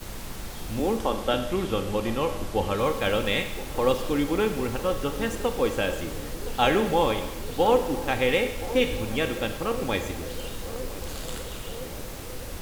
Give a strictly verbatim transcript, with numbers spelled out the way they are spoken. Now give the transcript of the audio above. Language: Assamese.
মোৰ সন্তানটোৰ জন্মদিনৰ উপহাৰৰ কাৰণে খৰচ কৰিবলৈ মোৰ হাতত যথেষ্ট পইচা আছিল আৰু মই বৰ উৎসাহেৰে সেই ধুনীয়া দোকানখনত সোমাইছিলোঁ।